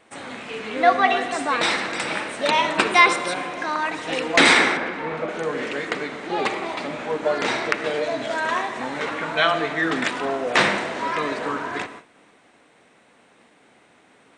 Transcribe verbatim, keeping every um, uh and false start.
Nobody's the boss. Yeah, that's God. Up there with a great big pool. Some poor bugger put that in there. And when it come down to here, we fall. It's always dark.